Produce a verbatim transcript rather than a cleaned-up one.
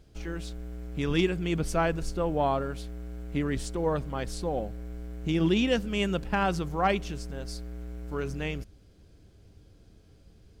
He leadeth me beside the still waters. He restoreth my soul. He leadeth me in the paths of righteousness for his name's sake.